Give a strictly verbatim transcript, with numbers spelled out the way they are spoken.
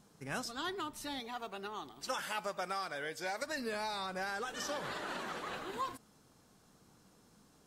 Anything else? Well, I'm not saying have a banana. It's not have a banana, it's have a banana, like the song. What?